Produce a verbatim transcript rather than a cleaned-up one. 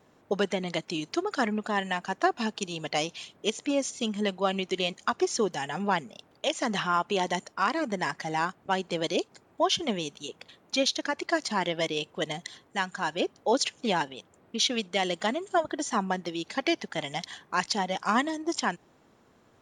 ඔබ දැනගත යුතුම කරුණුකාරණා කතා බහ කිරීමටයි එස් බී එස් සිංහල ගුවන් විදුලියෙන් අපි සූදානම් වන්නේ. ඒ සඳහා අපි අදත් ආරාධනා කළා වෛද්‍යවරයෙක්, පෝෂණවේදියෙක්, ජ්‍යෙෂ්ඨ කතිකාචාර්යවරයෙක් වන ලංකාවෙත් ඕස්ට්‍රේලියාවෙත් විශ්වවිද්‍යාල ගණනාවකට සම්බන්ධ වී කටයුතු කරන ආචාර්ය ආනන්ද චන්ද්‍ර